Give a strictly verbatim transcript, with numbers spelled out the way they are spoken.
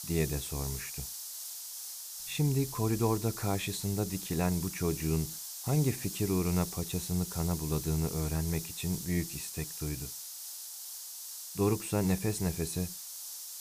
diye de sormuştu. Şimdi koridorda karşısında dikilen bu çocuğun hangi fikir uğruna paçasını kana buladığını öğrenmek için büyük istek duydu. Doruksa nefes nefese,